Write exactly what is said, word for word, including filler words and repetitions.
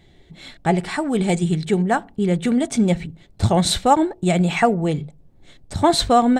قال لك حول هذه الجملة إلى جملة النفي. transform يعني حول. transform